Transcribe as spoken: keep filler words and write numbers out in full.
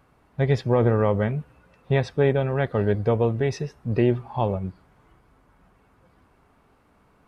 Like his brother Robin, he has played on record with double bassist Dave Holland.